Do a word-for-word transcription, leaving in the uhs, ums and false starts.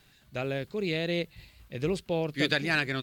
dal Corriere dello Sport. Più italiana che non